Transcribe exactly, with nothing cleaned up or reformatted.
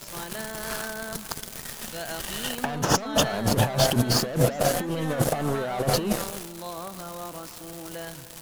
And sometimes it has to be said that feeling of unreality